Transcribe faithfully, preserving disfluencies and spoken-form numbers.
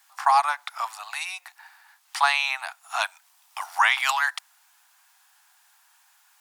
product of the league playing a, a regular